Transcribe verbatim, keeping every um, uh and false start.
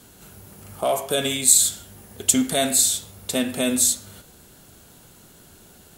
half pennies, a two pence, ten pence,